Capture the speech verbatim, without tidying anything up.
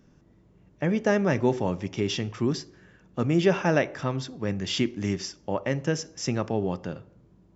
Every time I go for a vacation cruise a major highlight comes when the ship leaves or enters Singapore water